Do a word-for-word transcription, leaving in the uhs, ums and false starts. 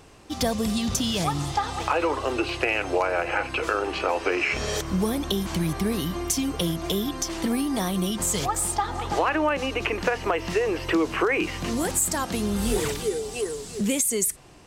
W T N. I don't understand why I have to earn salvation. one eight three three, two eight eight, three nine eight six. What's stopping? Why do I need to confess my sins to a priest? What's stopping you? you, you, you. This is